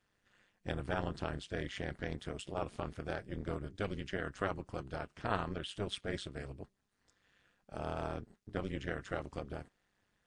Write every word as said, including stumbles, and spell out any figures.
and a Valentine's Day champagne toast. A lot of fun for that. You can go to W J R Travel Club dot com. There's still space available. Uh, W J R Travel Club dot com.